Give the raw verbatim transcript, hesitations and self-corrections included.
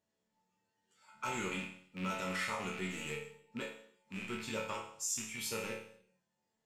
Ahurie, madame Charles bégayait. Mais, mon petit lapin, si tu savais...